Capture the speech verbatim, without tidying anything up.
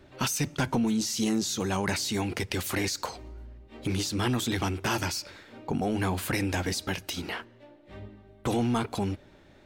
Acepta como incienso la oración que te ofrezco y mis manos levantadas como una ofrenda vespertina. Toma con